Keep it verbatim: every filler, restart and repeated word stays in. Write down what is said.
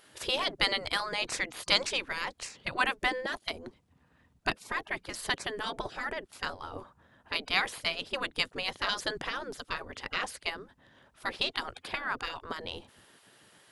If he had been an ill-natured, stingy wretch, it would have been nothing. But Frederick is such a noble-hearted fellow. I dare say he would give me a thousand pounds if I were to ask him, for he don't care about money.